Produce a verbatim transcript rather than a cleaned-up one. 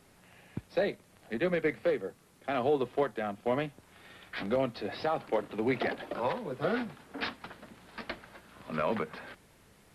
Say, you do me a big favor. Kind of hold the fort down for me. I'm going to Southport for the weekend. Oh, with her? Well, no, but